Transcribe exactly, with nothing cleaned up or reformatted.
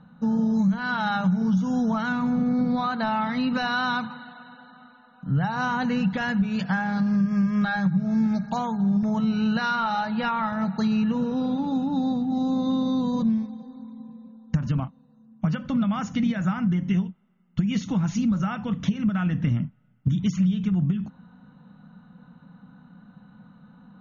هزوا ولعبا ذلك بأنهم قوم لا يعقلون। तर्जुमा, और जब तुम नमाज के लिए अजान देते हो तो ये इसको हंसी मजाक और खेल बना लेते हैं, ये इसलिए कि वो बिल्कुल